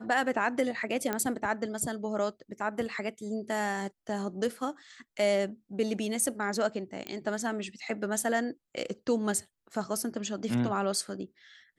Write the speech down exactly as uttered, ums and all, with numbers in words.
بقى بتعدل الحاجات، يعني مثلا بتعدل مثلا البهارات، بتعدل الحاجات اللي انت هت- هتضيفها آه، باللي بيناسب مع ذوقك انت. يعني انت مثلا مش بتحب مثلا التوم مثلا، فخلاص انت مش هتضيف التوم امم. على الوصفة دي.